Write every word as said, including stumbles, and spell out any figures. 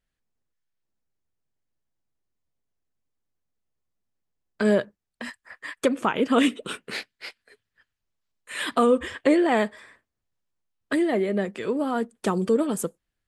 Ờ, chấm phẩy thôi. Ừ, ý là ý là vậy nè, kiểu ờ, chồng tôi rất là sụp,